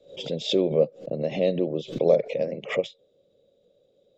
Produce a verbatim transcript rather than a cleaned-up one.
in silver, and the handle was black and encrusted